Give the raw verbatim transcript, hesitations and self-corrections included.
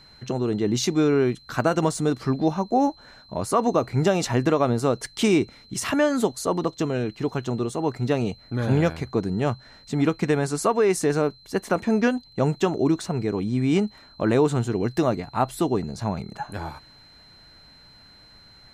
정도로 이제 리시브를 가다듬었음에도 불구하고 어, 서브가 굉장히 잘 들어가면서 특히 이 삼 연속 서브 득점을 기록할 정도로 서브가 굉장히 네. 강력했거든요. 지금 이렇게 되면서 서브 에이스에서 세트당 평균 영 점 오육삼 개로 이 위인 레오 선수를 월등하게 앞서고 있는 상황입니다. 야.